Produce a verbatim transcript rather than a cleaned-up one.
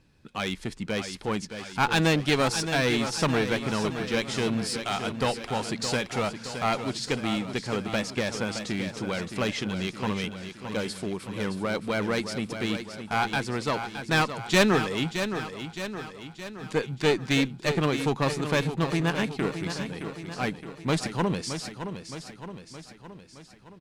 that is fifty basis points, uh, and then give us a summary of economic projections, uh, a dot plot, et cetera, uh, which is going to be the kind of the best guess as to, to where inflation and the economy goes forward from here, and where, where rates need to be uh, as a result. Now, generally, generally, generally, the, the, the economic forecasts of the Fed have not been that accurate recently. I, most economists, most economists, most economists, most economists, most economists.